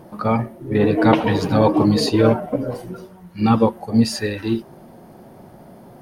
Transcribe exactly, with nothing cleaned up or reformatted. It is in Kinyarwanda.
bereka perezida wa komisiyo n abakomiseri